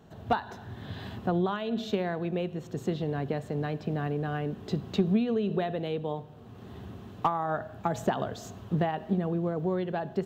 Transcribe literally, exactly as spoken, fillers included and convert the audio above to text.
But the lion's share, we made this decision, I guess, in nineteen ninety-nine to, to really web enable our, our sellers. That, you know, we were worried about